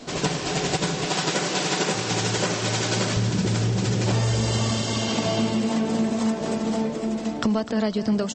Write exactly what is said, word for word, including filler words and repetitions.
Кымбаттуу радио тыңдоочулар,